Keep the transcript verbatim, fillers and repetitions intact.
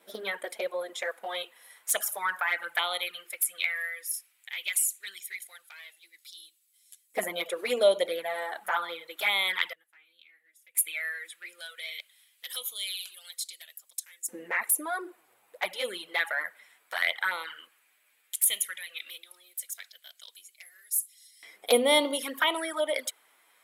looking at the table in SharePoint, steps four and five of validating, fixing errors. I guess really three, four, and five you repeat because then you have to reload the data, validate it again, identify any errors, fix the errors, reload it, and hopefully you only have to do that a couple times maximum. Ideally, never, but um, since we're doing it manually, it's expected that there'll be errors. And then we can finally load it into